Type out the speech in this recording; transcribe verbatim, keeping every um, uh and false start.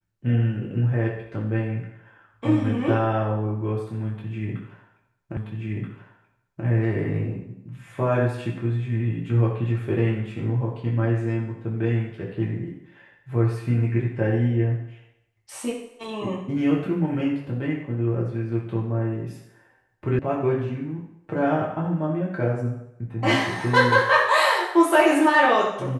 um, um rap também, um Uhum. metal, eu gosto muito de, muito de é, vários tipos de, de rock diferente, o rock mais emo também, que é aquele voz fina e gritaria. E Sim. em outro momento também, quando às vezes eu tô mais, por exemplo, pagodinho pra arrumar minha casa, entendeu? Que eu tô Um sorriso maroto.